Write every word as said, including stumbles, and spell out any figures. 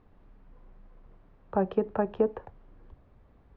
пакет пакет